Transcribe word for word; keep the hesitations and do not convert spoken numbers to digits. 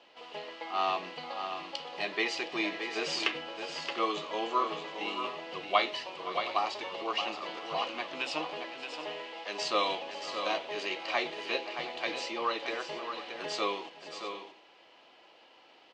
Um, um, and basically, this this goes over the the white the white plastic portion of the clock mechanism, and so, so that is a tight fit, tight, tight seal right there, and so so.